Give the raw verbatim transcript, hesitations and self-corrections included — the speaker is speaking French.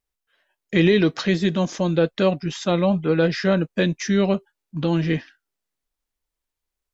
Il est le président fondateur du Salon de la jeune peinture d'Angers.